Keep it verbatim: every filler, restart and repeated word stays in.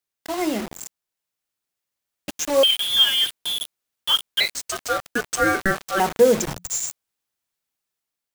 science. Buildings.